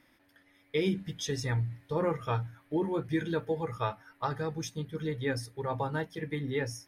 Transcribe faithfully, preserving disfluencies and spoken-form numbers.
Эй, питчӗсем, тӑрӑр-ха, урлӑ пирлӗ пӑхӑр-ха, ака пуҫне тӳрлетес, урапана тирпеллес.